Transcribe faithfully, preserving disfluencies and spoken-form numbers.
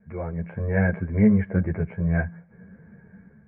indywidualnie czy nie, czy zmienisz to dietę czy nie.